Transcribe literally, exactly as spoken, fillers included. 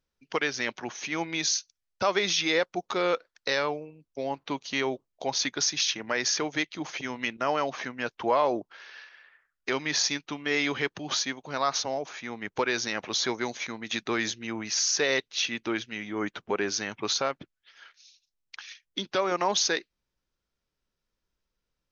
por exemplo, filmes, talvez de época é um ponto que eu consigo assistir, mas se eu ver que o filme não é um filme atual, eu me sinto meio repulsivo com relação ao filme. Por exemplo, se eu ver um filme de dois mil e sete, dois mil e oito, por exemplo, sabe? Então eu não sei.